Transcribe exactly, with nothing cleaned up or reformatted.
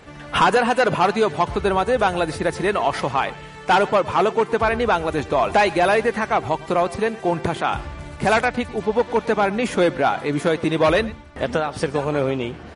হাজার হাজার ভারতীয় ভক্তদের মাঝে বাংলাদেশিরা ছিলেন অসহায়। তার উপর ভালো করতে পারেনি বাংলাদেশ দল, তাই গ্যালারিতে থাকা ভক্তরাও ছিলেন কোণঠাসা। খেলাটা ঠিক উপভোগ করতে পারেননি শোয়েবরা। এ বিষয়ে তিনি বলেন, এত আপসেট কখনো হয়নি।